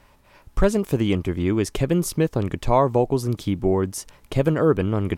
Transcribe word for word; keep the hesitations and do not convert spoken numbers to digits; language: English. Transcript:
Present for the interview is Kevin Smith on guitar, vocals, and keyboards, Kevin Urban on guitar,